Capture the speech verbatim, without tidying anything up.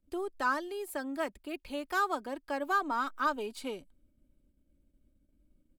તું તાલની સંગત કે ઠેકા વગર કરવામાં આવે છે.